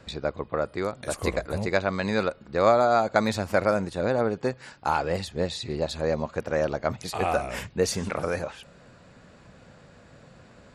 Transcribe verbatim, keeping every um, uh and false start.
Visita corporativa. Las, chica, las chicas han venido, llevaba la camisa cerrada, han dicho, a ver, ábrete. Ah, ves, ves, si ya sabíamos que traías la camiseta ah. de Sin Rodeos.